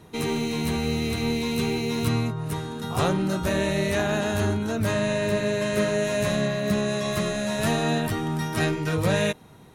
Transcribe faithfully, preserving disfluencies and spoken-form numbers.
On the bay and the mare, and away.